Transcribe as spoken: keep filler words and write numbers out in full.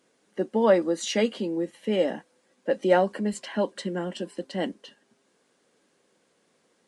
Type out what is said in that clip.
The boy was shaking with fear, but the alchemist helped him out of the tent.